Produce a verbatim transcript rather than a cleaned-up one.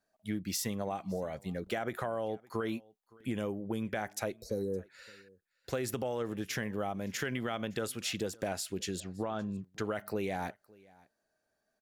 you would be seeing a lot more of. You know, Gabby Carl, great, you know, wing back type player, plays the ball over to Trinity Rodman. Trinity Rodman does what she does best, which is run directly at